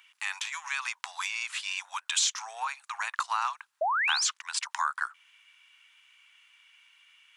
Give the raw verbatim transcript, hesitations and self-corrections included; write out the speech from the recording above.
And do you really believe he would destroy the Red Cloud? Asked Mister Parker.